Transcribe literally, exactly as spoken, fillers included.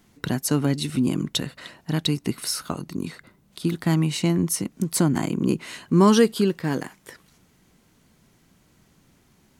pracować w Niemczech, raczej tych wschodnich. Kilka miesięcy, co najmniej, może kilka lat.